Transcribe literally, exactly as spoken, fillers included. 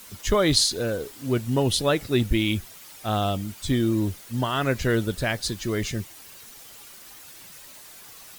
choice uh, would most likely be um, to monitor the tax situation